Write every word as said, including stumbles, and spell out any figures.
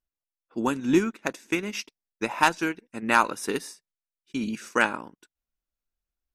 When Luke had finished the hazard analysis, he frowned.